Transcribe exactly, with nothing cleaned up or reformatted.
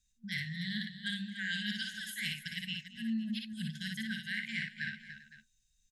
เหมือนรองเท้าแล้วก็คือใส่ปกติอืมญี่ปุ่นเขาจะแบบว่าแอบแบบ